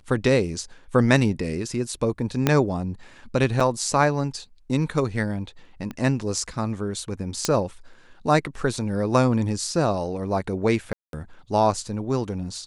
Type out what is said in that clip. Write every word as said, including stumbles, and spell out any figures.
For days, for many days, he had spoken to no one, but had held silent, incoherent, and endless converse with himself, like a prisoner alone in his cell, or like a wayfarer lost in a wilderness.